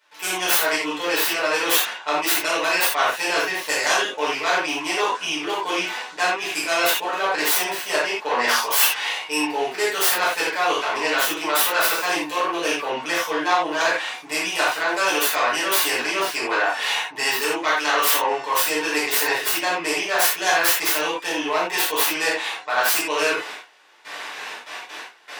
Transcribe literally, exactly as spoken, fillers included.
Pequeños agricultores y ganaderos han visitado varias parcelas de cereal, olivar, viñedo y brócoli damnificadas por la presencia de conejos. En concreto se han acercado también en las últimas horas hasta el entorno del complejo lagunar de Villafranca de los Caballeros y el río Ciruela. Desde UPA Claro son conscientes de que se necesitan medidas claras que se adopten lo antes posible para así poder